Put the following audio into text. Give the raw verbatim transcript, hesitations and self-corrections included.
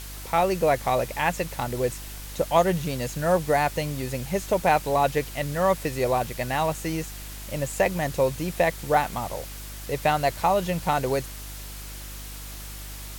polyglycolic acid conduits to autogenous nerve grafting using histopathologic and neurophysiologic analyses in a segmental defect rat model. They found that collagen conduits